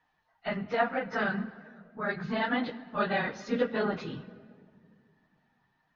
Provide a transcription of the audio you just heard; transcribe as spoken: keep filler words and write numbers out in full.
and Deborah Dunn were examined for their suitability.